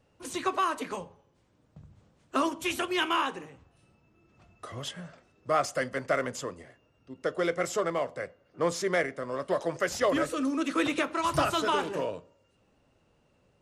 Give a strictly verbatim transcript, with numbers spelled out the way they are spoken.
Psicopatico! Ha ucciso mia madre! Cosa? Basta inventare menzogne. Tutte quelle persone morte non si meritano la tua confessione. Io sono uno di quelli che ha provato Sta a salvarle. Seduto.